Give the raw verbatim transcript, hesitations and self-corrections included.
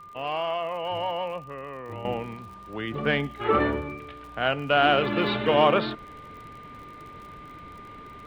are all her own, we think, and as this goddess